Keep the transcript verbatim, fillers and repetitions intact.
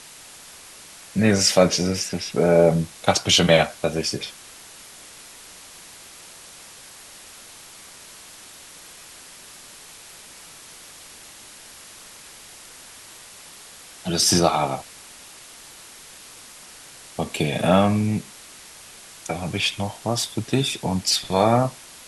Nee, das ist falsch. Das ist das ähm, Kaspische Meer, tatsächlich. Und das ist die Sahara. Okay, ähm, da habe ich noch was für dich. Und zwar.